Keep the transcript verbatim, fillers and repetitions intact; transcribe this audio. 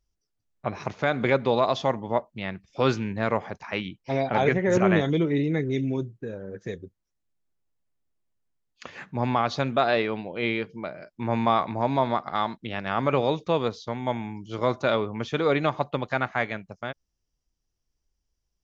انا حرفيا بجد والله اشعر بف... يعني بحزن ان هي راحت حقيقي. انا انا على بجد فكره لازم زعلان. يعملوا إيرينا جيم مود آه، ثابت. ما هم عشان بقى يقوموا ايه، ما هم ما هم ما- عم- يعني عملوا غلطة، بس هم مش غلطة قوي، هم شالوا ارينا وحطوا مكانها حاجة، انت فاهم.